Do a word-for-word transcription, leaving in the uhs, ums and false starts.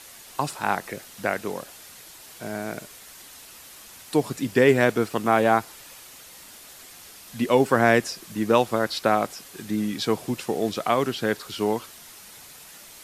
afhaken daardoor. Uh, toch het idee hebben van, nou ja, die overheid, die welvaartsstaat, die zo goed voor onze ouders heeft gezorgd,